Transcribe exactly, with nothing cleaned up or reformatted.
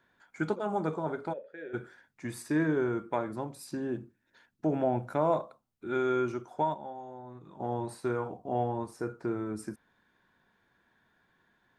Je suis totalement d'accord avec toi. Après, euh, tu sais, euh, par exemple, si pour mon cas, euh, je crois en, en, ce- en cette, euh, cette